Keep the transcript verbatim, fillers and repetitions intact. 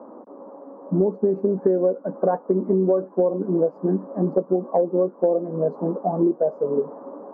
Most nations favor attracting inward foreign investment and support outward foreign investment only passively.